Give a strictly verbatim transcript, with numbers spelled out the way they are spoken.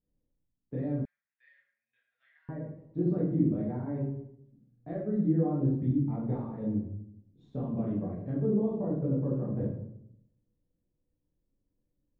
They have I just like you, like I every year on this beat, I've gotten somebody right. And for the most part, it's been the first round pick.